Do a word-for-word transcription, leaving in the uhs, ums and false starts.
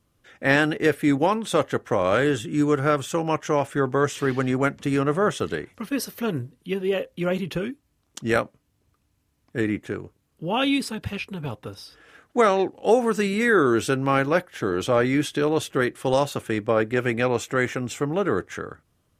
And if you won such a prize, you would have so much off your bursary when you went to university. Professor Flynn, you're, you're eighty-two? Yep, eighty-two. Why are you so passionate about this? Well, over the years in my lectures, I used to illustrate philosophy by giving illustrations from literature.